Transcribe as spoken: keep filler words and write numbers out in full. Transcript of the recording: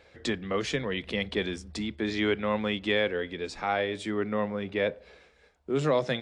restricted motion where you can't get as deep as you would normally get or get as high as you would normally get. Those are all things